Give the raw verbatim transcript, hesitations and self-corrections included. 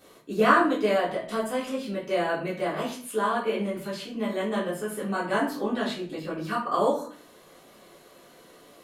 Ja, mit der d tatsächlich mit der mit der Rechtslage in den verschiedenen Ländern, das ist immer ganz unterschiedlich und ich habe auch